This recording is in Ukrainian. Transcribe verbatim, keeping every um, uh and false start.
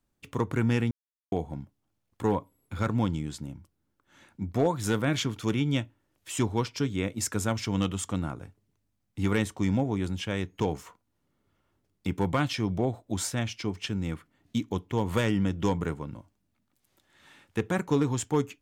про примирення з Богом, про гармонію з Ним. Бог завершив творіння всього, що є, і сказав, що воно досконале. Єврейською мовою означає «тов». І побачив Бог усе, що вчинив, і ото вельми добре воно. Тепер, коли Господь